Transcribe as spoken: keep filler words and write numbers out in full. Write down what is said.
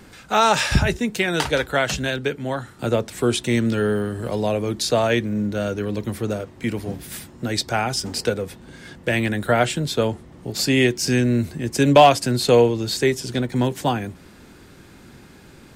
Uh, I think Canada's got to crash the net a bit more. I thought the first game there were a lot of outside, and uh, they were looking for that beautiful, nice pass instead of banging and crashing. So we'll see. It's in it's in Boston, so the States is going to come out flying.